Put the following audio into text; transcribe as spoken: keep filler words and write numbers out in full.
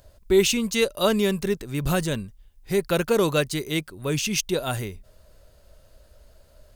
पेशींचे अनियंत्रित विभाजन हे कर्करोगाचे एक वैशिष्ट्य आहे.